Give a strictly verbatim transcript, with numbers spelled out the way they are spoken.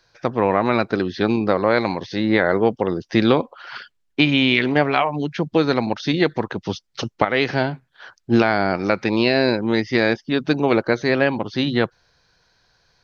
este programa en la televisión donde hablaba de la morcilla, algo por el estilo, y él me hablaba mucho pues de la morcilla porque pues su pareja la, la tenía, me decía, es que yo tengo la casa llena de morcilla